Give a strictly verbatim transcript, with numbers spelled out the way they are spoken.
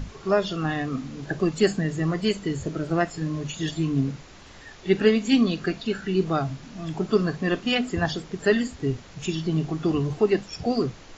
отлаженное такое тесное взаимодействие с образовательными учреждениями. При проведении каких-либо культурных мероприятий наши специалисты учреждений культуры выходят в школы